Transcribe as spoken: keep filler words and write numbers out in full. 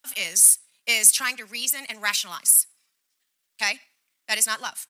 is, is trying to reason and rationalize, okay? That is not love.